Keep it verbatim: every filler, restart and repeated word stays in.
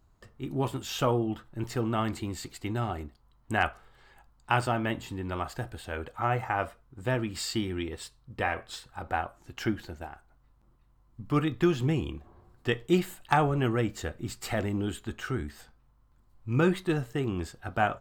it wasn't sold until nineteen sixty-nine. Now, as I mentioned in the last episode, I have very serious doubts about the truth of that. But it does mean that if our narrator is telling us the truth, most of the things about